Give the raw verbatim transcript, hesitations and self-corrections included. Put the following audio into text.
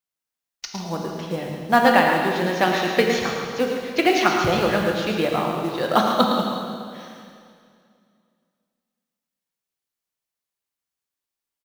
哦，我的天，那那感觉就真的像是被抢就这跟抢钱有任何区别吗？我就觉得。